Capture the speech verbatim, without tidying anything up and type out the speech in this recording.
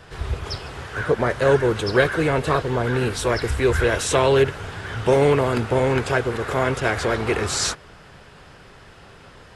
I put my elbow directly on top of my knee so I could feel for that solid bone-on-bone type of a contact so I can get as